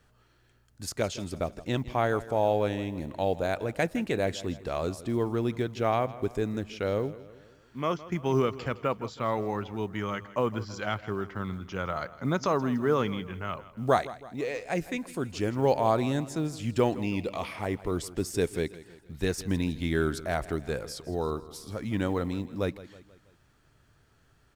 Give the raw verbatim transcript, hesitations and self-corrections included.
discussions about the empire falling and all that. Like, I think it actually does do a really good job within the show. Most people who have kept up with Star Wars will be like, oh, this is after Return of the Jedi. And that's all we really need to know. Right. Yeah, I think for general audiences, you don't need a hyper-specific this many years after this. Or, you know what I mean? Like,